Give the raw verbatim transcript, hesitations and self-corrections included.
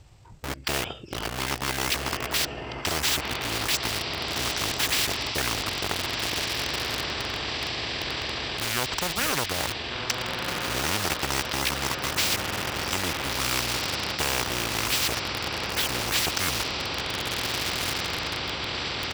Jatka vielä vaan.